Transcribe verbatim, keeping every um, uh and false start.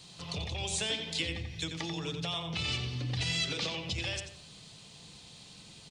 Quand on s'inquiète pour le temps, le temps qui reste.